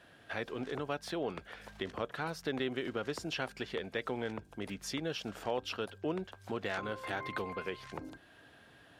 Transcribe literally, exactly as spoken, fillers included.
und Innovation, dem Podcast, in dem wir über wissenschaftliche Entdeckungen, medizinischen Fortschritt und moderne Fertigung berichten.